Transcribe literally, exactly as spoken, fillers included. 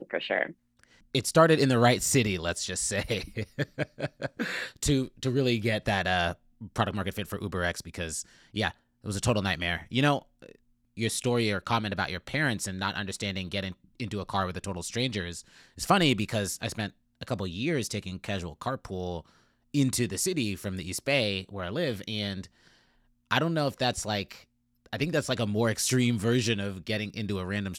for sure. It started in the right city, let's just say, to to really get that uh, product market fit for UberX, because, yeah, it was a total nightmare. You know, your story or comment about your parents and not understanding getting into a car with a total stranger is, is funny, because I spent a couple of years taking casual carpool into the city from the East Bay where I live, and I don't know if that's like, I think that's like a more extreme version of getting into a random